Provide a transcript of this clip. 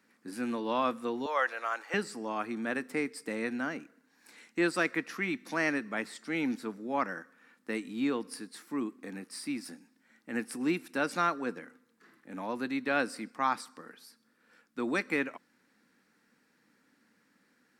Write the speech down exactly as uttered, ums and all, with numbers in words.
is in the law of the Lord, and on his law he meditates day and night. He is like a tree planted by streams of water that yields its fruit in its season, and its leaf does not wither. In all that he does, he prospers. The wicked